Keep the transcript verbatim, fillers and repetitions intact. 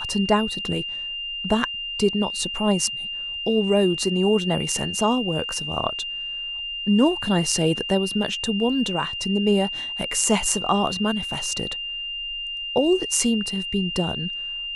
But undoubtedly, that did not surprise me. All roads in the ordinary sense are works of art. Nor can I say that there was much to wonder at in the mere excess of art manifested. All that seemed to have been done